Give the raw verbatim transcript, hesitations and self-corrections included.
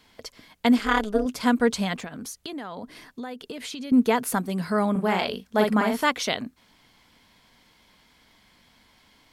and had little temper tantrums, you know, like if she didn't get something her own way, like my affection.